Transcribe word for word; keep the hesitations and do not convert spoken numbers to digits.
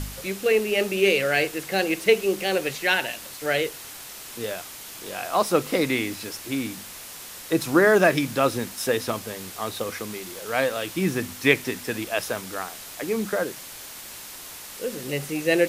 you play in the N B A, right? It's kind of, you're taking kind of a shot at us, right? Yeah, yeah. Also, K D is just, he, it's rare that he doesn't say something on social media, right? Like, he's addicted to the S M grind. I give him credit. Listen, it's, he's entertaining.